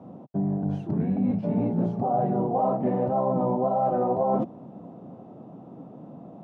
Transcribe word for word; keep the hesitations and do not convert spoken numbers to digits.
Sweet Jesus, while you're walking on the water, won't